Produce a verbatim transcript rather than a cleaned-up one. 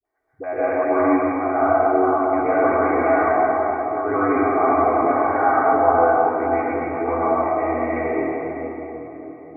That is where you cannot work together right now. The reason I'm going to have a lot of meetings for